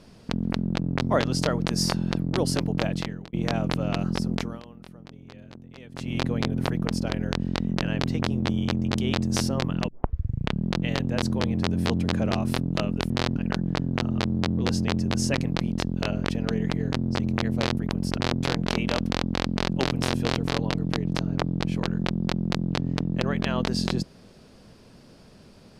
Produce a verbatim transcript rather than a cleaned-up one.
Alright, let's start with this real simple patch here. We have uh, some drone from the, uh, the A F G going into the Frequensteiner, and I'm taking the, the gate sum out, and that's going into the filter cutoff of the Frequensteiner. Uh, we're listening to the second beat uh, generator here, so you can hear if I Frequensteiner. Turn gate up, opens the filter for a longer period of time, shorter. And right now this is just